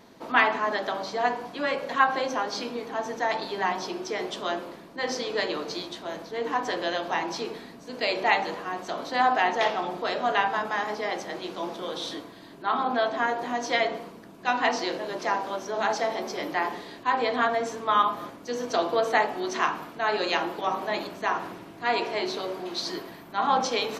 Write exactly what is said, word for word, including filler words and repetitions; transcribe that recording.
卖他的东西。他因为他非常幸运，他是在宜兰行健村，那是一个有机村，所以他整个的环境是可以带着他走。所以他本来在农会，后来慢慢他现在成立工作室。然后呢，他他现在刚开始有那个架构之后，他现在很简单，他连他那只猫就是走过晒谷场，那有阳光那一丈，他也可以说故事。然后前一次